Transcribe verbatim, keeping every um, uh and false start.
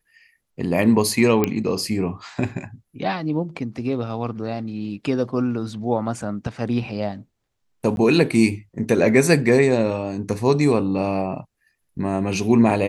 العين بصيرة والإيد قصيرة. يعني ممكن تجيبها برضه، يعني كده كل اسبوع مثلا تفاريح يعني. طب بقول لك إيه، أنت الأجازة الجاية أنت فاضي ولا ما مشغول مع